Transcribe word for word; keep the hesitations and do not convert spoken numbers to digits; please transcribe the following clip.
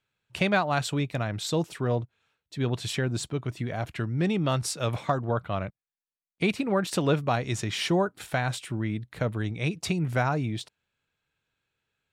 Came out last week, and I'm so thrilled to be able to share this book with you after many months of hard work on it. eighteen Words to Live By is a short, fast read covering eighteen values